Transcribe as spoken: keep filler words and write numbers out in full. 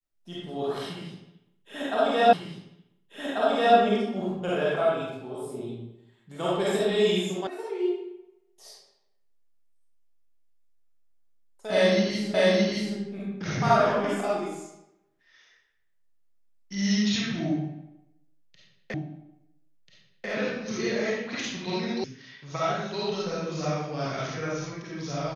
Tipo, é uma ideia, é uma ideia muito curta, né, pra mim, tipo, assim, de não perceber isso, mas aí, sério, E, sério, e, para pra pensar nisso. e tipo, era, é, é porque, tipo, todo mundo, vários, todos os atletas usavam, a, a federação inteira usava